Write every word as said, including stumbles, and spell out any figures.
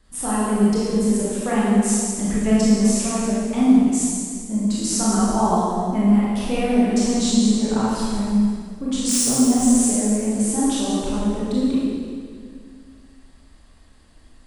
filing the differences of friends and preventing the strife of enemies, and to sum up all, in that care and attention to their offspring, which is so necessary and essential a part of their duty.